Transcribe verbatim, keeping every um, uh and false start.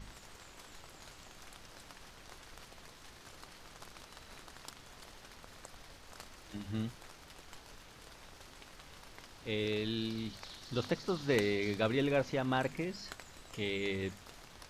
Ujú. El- los textos de Gabriel García Márquez, que